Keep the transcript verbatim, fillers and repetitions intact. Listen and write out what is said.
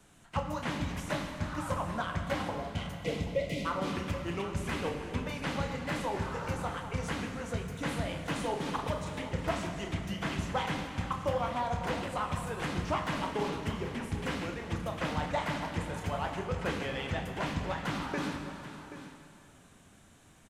I wouldn't be accepted, cause I'm not a gambler. I don't live in no casino. And baby, why you think so? The inside is the grizz ain't kiss ain't kiss so. I thought you did your cuss and give me D J's rap. I thought I had a book inside a citizen trap. I thought it'd be a piece of cake, but it was nothing like that. I guess that's what I give a thing, it ain't that rough black.